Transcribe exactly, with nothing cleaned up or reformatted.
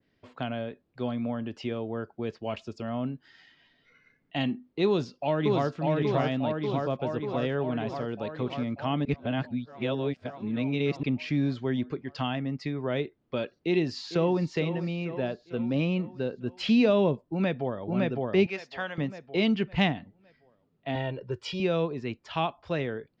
kind of going more into T O work with Watch the Throne. And it was already it was hard for me to try and like keep up as a player when I started like coaching and commenting. You can choose where you put your time into, right? But it is so insane to me that the main, the, the T O of Umeboro, one of the biggest tournaments in Japan, and the T O is a top player